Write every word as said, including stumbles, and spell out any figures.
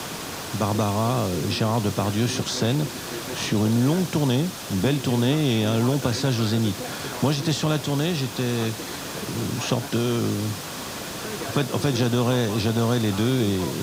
Barbara, Gérard Depardieu sur scène, sur une longue tournée, une belle tournée et un long passage au Zénith. Moi, j'étais sur la tournée, j'étais une sorte de... En fait, en fait j'adorais, j'adorais les deux et...